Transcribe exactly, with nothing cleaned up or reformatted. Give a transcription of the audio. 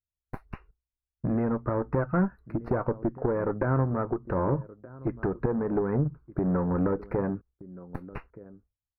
Nino pa otika kicako pi kwero dano ma guto i tute me lweny pi nongo loc ken.